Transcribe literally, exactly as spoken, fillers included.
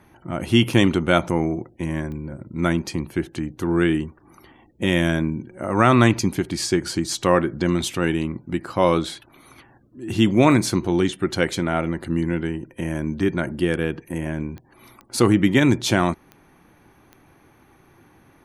Uh, he came to Bethel in nineteen fifty-three, and around nineteen fifty-six he started demonstrating because he wanted some police protection out in the community and did not get it, and so he began to challenge